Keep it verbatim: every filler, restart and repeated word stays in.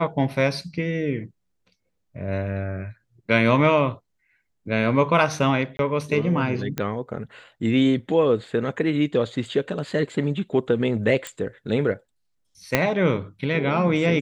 eu confesso que ganhou meu, ganhou meu coração aí, porque eu gostei Mano, demais, viu? legal, cara. E, pô, você não acredita, eu assisti aquela série que você me indicou também, Dexter, lembra? Sério? Que Pô, legal. E aí,